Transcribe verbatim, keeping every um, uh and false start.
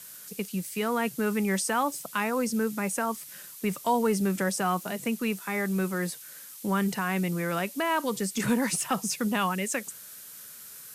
If you feel like moving yourself, I always move myself. We've always moved ourselves. I think we've hired movers one time and we were like, nah, we'll just do it ourselves from now on. It's